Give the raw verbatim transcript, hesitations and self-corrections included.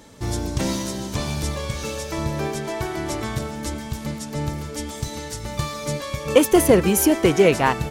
Este servicio te llega